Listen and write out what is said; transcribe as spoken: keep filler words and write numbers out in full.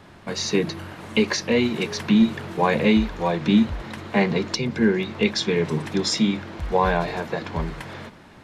I set X A, X B, Y A, Y B, and a temporary X variable. You'll see why I have that one.